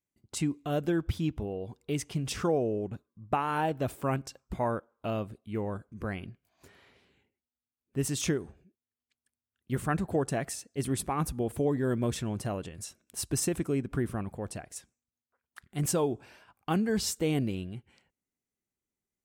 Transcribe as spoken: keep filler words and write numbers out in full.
to other people is controlled by the front part of your brain. This is true. Your frontal cortex is responsible for your emotional intelligence, specifically the prefrontal cortex. And so understanding